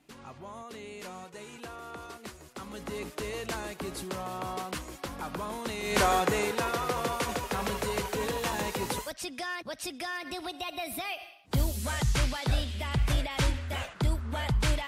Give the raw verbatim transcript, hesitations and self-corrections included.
I want it all day long. I'm addicted like it's wrong. I want it all day long. I'm addicted like it's wrong. What you gonna, what you gonna do with that dessert? Do what, do what, do that, do that, do that. Do what, do that.